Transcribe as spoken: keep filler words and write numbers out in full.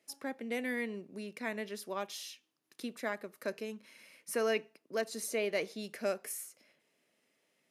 prepping dinner and we kind of just watch, keep track of cooking. So like, let's just say that he cooks